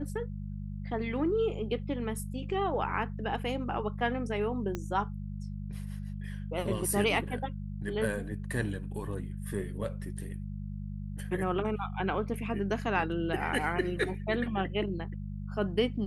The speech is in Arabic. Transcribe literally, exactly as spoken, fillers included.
المسلسل، خلوني جبت الماستيكا وقعدت بقى فاهم بقى وبتكلم زيهم بالظبط خلاص يا بطريقة لولا، كده. نبقى لازم. نتكلم قريب في وقت تاني. انا والله انا انا قلت في حد دخل على ال- على المكالمة غيرنا، خضتني.